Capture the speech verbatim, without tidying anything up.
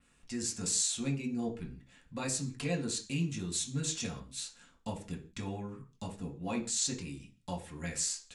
'Tis the swinging open by some careless angel's mischance of the door of the white city of rest.